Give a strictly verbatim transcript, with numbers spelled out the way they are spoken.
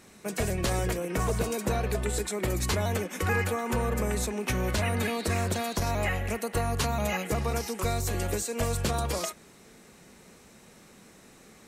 Me te engaño y no puedo negar que tu sexo lo extraño, pero tu amor me hizo mucho daño. Ta ta ta, ta ta ta ta, va para tu casa y a veces no escapas.